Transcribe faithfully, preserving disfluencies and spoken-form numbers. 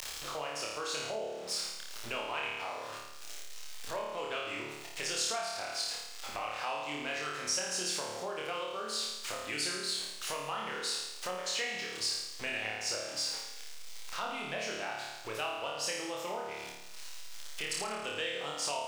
coins a person holds, no mining power. ProCodeW is a stress test about how you measure consensus from core developers, from users, from miners, from exchanges, Minahan says. How do you measure that without one single authority? It's one of the big unsolved